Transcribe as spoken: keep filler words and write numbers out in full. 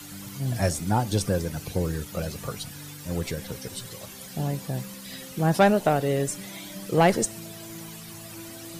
mm. as not just as an employer, but as a person, and what your expectations are. I like that. My final thought is life is